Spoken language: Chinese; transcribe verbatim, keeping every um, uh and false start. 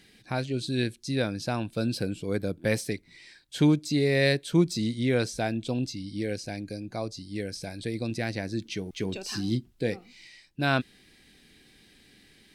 它就是基本上分成所谓的 basic 初阶、初级一二三、中级一二三跟高级一二三，所以一共加起来是九九级。对、嗯，那